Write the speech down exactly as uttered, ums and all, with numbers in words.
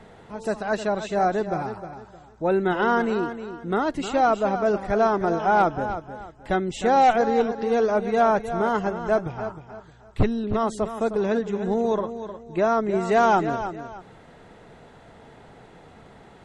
خمسة عشر شاربها، والمعاني ما تشابه بالكلام العابر، كم شاعر يلقي الأبيات ما هذبها، كل ما صفق له الجمهور قام يزامر.